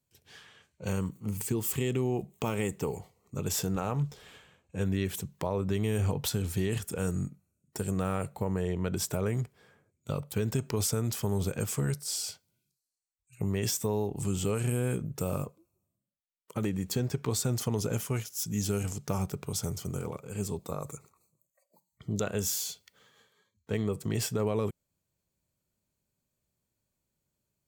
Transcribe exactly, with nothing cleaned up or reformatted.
Um, Vilfredo Pareto, dat is zijn naam. En die heeft bepaalde dingen geobserveerd en daarna kwam hij met de stelling dat twintig procent van onze efforts er meestal voor zorgen dat... Allee, die twintig procent van onze efforts die zorgen voor tachtig procent van de resultaten. Dat is... Ik denk dat de meesten dat wel